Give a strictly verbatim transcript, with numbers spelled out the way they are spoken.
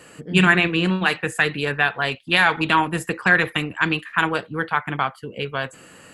Mm-hmm. You know what I mean? Like this idea that like, yeah, we don't, this declarative thing. I mean, kind of what you were talking about too, Ava. It's